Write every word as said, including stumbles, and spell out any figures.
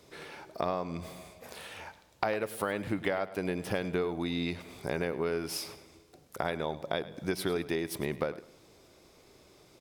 Um, I had a friend who got the Nintendo Wii, and it was, I know, I, this really dates me, but